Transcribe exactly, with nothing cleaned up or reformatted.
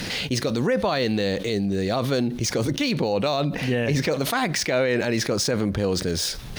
He's got the ribeye in the in the oven. He's got the keyboard on. Yeah. He's got the fags going, and he's got seven pilsners.